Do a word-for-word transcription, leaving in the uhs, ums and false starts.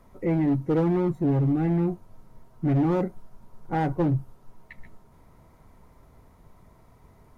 en el trono su hermano menor Haakon.